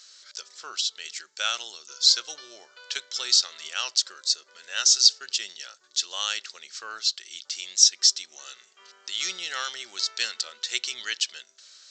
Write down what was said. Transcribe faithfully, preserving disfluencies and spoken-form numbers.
The first major battle of the Civil War took place on the outskirts of Manassas, Virginia, July twenty-first, eighteen sixty-one. The Union Army was bent on taking Richmond.